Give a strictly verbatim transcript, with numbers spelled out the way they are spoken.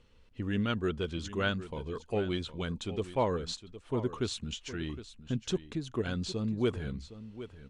He remembered that his grandfather always went to the forest for the Christmas tree and took his grandson with him.